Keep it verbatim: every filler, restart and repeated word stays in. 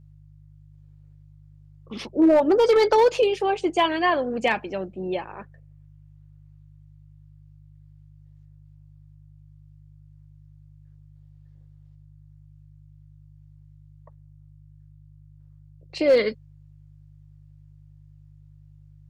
我们在这边都听说是加拿大的物价比较低呀、啊。这